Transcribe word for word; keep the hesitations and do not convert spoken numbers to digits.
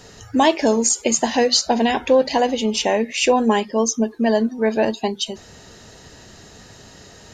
Michaels is the host of an outdoor television show, Shawn Michaels' Macmillan River Adventures.